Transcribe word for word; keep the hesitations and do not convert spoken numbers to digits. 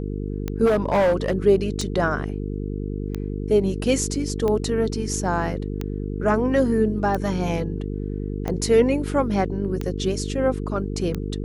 who am old and ready to die." Then he kissed his daughter at his side, wrung Nahoon by the hand, and turning from Hadden with a gesture of contempt,